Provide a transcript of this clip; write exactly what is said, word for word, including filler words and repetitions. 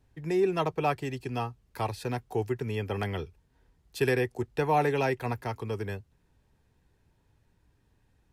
സിഡ്നിയിൽ നടപ്പിലാക്കിയിരിക്കുന്ന കർശന കോവിഡ് നിയന്ത്രണങ്ങൾ ചിലരെ കുറ്റവാളികളായി കണക്കാക്കുന്നതിന്